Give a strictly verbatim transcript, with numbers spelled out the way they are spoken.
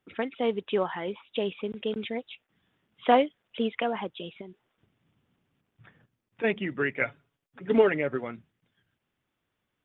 conference over to your host, Jason Gingerich. So please go ahead, Jason. Thank you, Brika. Good morning, everyone.